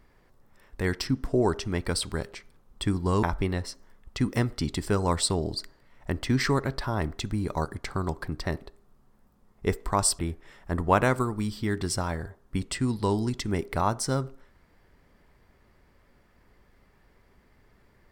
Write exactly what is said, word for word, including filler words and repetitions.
They are too poor to make us rich, too low happiness, too empty to fill our souls, and too short a time to be our eternal content. If prosperity and whatever we here desire be too lowly to make gods of,